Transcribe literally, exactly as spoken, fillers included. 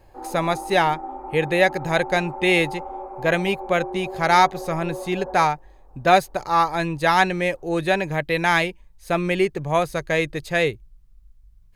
समस्या, हृदयक धड़कन तेज, गर्मीक प्रति खराप सहनशीलता, दस्त आ अनजानमे ओजन घटेनाइ सम्मिलित भऽ सकैत छै।